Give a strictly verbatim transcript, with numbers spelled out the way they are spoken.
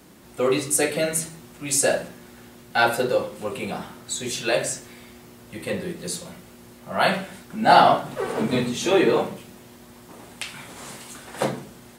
thirty seconds, reset. After the working on switch legs, you can do it this one. Alright? Now, I'm going to show you